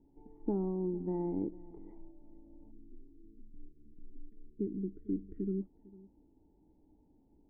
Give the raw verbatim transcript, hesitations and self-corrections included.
so that it looks like petals.